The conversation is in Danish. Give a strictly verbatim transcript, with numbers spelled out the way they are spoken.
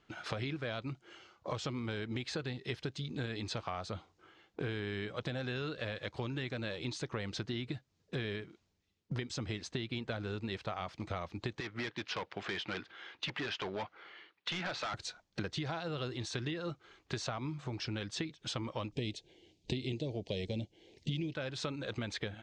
for hele verden, og som øh, mixer det efter dine øh, interesser. Øh, og den er lavet af, af grundlæggerne af Instagram, så det er ikke øh, hvem som helst. Det er ikke en, der har lavet den efter aftenkaffen. Det, det er virkelig topprofessionelt. De bliver store. De har sagt, eller de har allerede installeret det samme funktionalitet som OnBait. Det ændrer rubrikkerne. Lige nu der er det sådan, at man skal